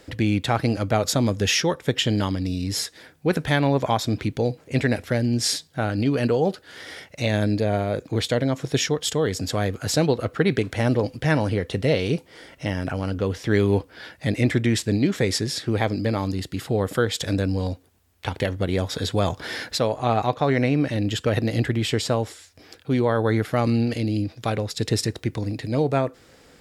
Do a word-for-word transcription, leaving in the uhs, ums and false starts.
to be talking about some of the short fiction nominees with a panel of awesome people, internet friends, uh, new and old. And uh, we're starting off with the short stories. And so I've assembled a pretty big panel panel here today. And I want to go through and introduce the new faces who haven't been on these before first, and then we'll talk to everybody else as well. So uh, I'll call your name and just go ahead and introduce yourself, who you are, where you're from, any vital statistics people need to know about.